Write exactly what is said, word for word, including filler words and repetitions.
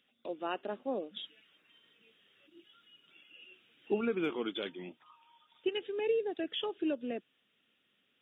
Ο Βάτραχος. Πού βλέπετε, κοριτσάκι μου? Την εφημερίδα, το Εξώφυλλο βλέπω.